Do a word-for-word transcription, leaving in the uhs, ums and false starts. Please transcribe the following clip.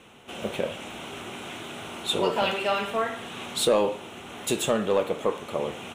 Okay. So what color are we going for? So to turn to like a purple color.